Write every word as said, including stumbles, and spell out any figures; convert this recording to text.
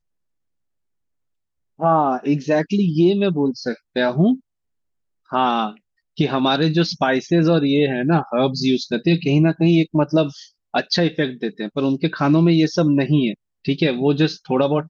हाँ exactly exactly ये मैं बोल सकता हूँ। हाँ, कि हमारे जो स्पाइसेस और ये है ना हर्ब्स यूज करते हैं कहीं ना कहीं एक मतलब अच्छा इफेक्ट देते हैं, पर उनके खानों में ये सब नहीं है। ठीक है, वो जस्ट थोड़ा बहुत